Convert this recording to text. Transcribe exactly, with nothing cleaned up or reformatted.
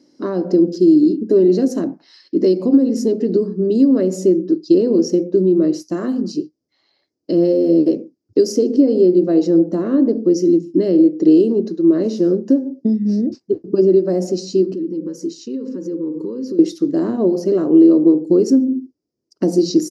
Ah, eu tenho que ir, então ele já sabe. E daí, como ele sempre dormiu mais cedo do que eu, eu sempre dormi mais tarde, é, eu sei que aí ele vai jantar, depois ele, né, ele treina e tudo mais, janta, Uhum. depois ele vai assistir o que ele tem para assistir, ou fazer alguma coisa, ou estudar, ou sei lá, ou ler alguma coisa, assistir